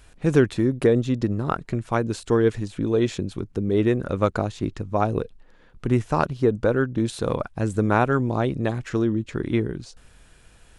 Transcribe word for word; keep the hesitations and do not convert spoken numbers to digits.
Hitherto, Genji did not confide the story of his relations with the maiden of Akashi to Violet, but he thought he had better do so, as the matter might naturally reach her ears.